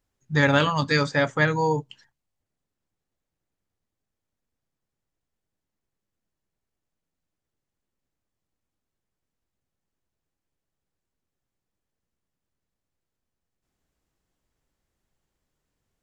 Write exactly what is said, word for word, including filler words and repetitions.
De verdad lo noté, o sea, fue algo,